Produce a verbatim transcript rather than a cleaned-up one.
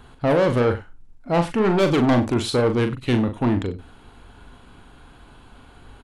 However, after another month or so they became acquainted.